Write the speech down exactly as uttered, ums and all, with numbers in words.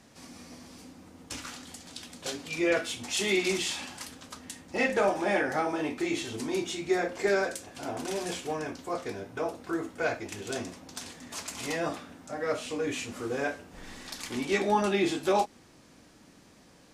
You got some cheese. It don't matter how many pieces of meat you got cut. Oh man, this one of them fucking adult-proof packages, ain't it? Yeah, I got a solution for that. When you get one of these adult